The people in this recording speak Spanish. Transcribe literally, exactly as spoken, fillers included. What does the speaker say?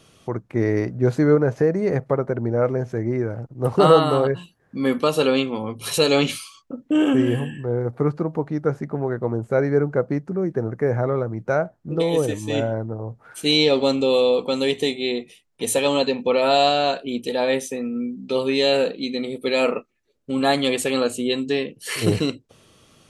porque yo si veo una serie es para terminarla enseguida. No, no Ah, es. me pasa lo mismo, me pasa lo mismo. Sí, es un- me frustra un poquito así como que comenzar y ver un capítulo y tener que dejarlo a la mitad. Sí, No, sí, sí. hermano. Sí, o cuando, cuando viste que, que sacan una temporada y te la ves en dos días y tenés que esperar un año a que saquen la siguiente.